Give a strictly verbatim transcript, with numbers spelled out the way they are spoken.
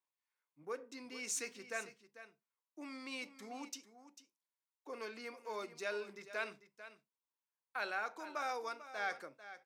mboddi ndi seki tan ummi tuuti kono lim o jaldi tan ala ko mbawanɗa kam